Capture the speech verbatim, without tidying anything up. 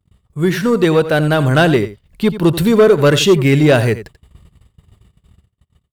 विष्णू देवतांना म्हणाले की पृथ्वीवर वर्षे गेली आहेत.